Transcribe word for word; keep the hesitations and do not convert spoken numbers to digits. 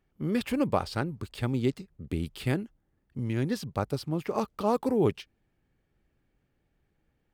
مےٚ چھنہٕ باسان بہٕ کھیمہٕ ییٚتہ بیٚیہ کھٮ۪ن۔ میٲنس بتس منٛز چھ اکھ کاکروچ۔